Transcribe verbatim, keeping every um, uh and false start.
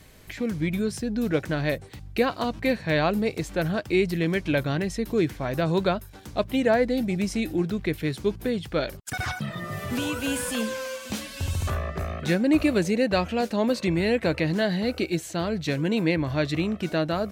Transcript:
Sexual video से दूर रखना है। क्या आपके ख्याल में इस तरह एज लिमिट लगाने से कोई फायदा होगा? अपनी राय दें बीबीसी उर्दू के फेसबुक पेज पर। बीबीसी जर्मनी के वजीर दाखिला थॉमस डी मेयर का कहना है कि इस साल जर्मनी में महाजरीन की तादाद